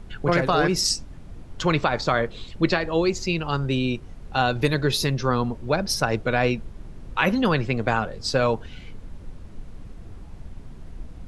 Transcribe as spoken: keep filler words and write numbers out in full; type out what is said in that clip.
which I'd always twenty-five, sorry, which I'd always seen on the uh, Vinegar Syndrome website, but I I didn't know anything about it. So